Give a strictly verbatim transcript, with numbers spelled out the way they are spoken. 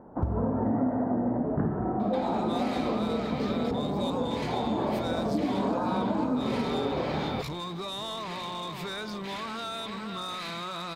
خدا حافظ محمد